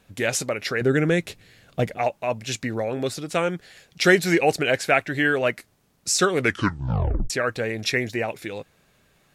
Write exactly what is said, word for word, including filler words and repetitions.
guess about a trade they're going to make. Like, I'll, I'll just be wrong most of the time. Trades are the ultimate X factor here. Like, certainly they could Ciarte and change the outfield.